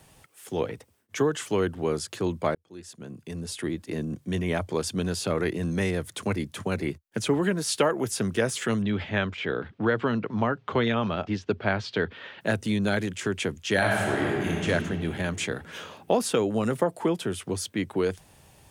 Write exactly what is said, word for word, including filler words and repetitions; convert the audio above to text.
Floyd. George Floyd was killed by policemen in the street in Minneapolis, Minnesota in May of twenty twenty. And so we're going to start with some guests from New Hampshire. Reverend Mark Koyama, he's the pastor at the United Church of Jaffrey in Jaffrey, New Hampshire. Also, one of our quilters we'll speak with